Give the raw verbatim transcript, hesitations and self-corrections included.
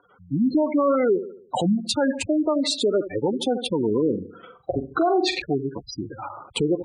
윤석열 검찰총장 시절의 대검찰청은 국가를 지켜본 적이 없습니다. 저희가